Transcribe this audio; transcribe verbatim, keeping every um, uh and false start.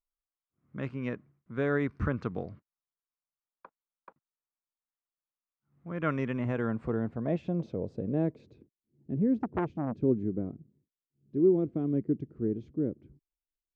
making it very printable. We don't need any header and footer information, so we'll say next. And here's the question I told you about. Do we want FileMaker to create a script?